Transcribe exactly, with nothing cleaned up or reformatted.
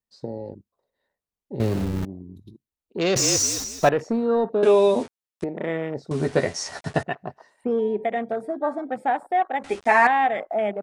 Sí. Em, es parecido, pero tiene sus diferencias. Sí, pero entonces vos empezaste a practicar eh,